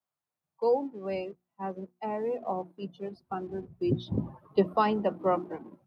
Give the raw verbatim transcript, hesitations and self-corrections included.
Goldwing has an array of features bundles which define the program.